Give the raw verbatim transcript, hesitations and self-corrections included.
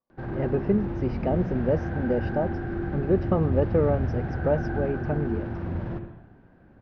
Er befindet sich ganz im Westen der Stadt und wird vom Veterans Expressway tangiert.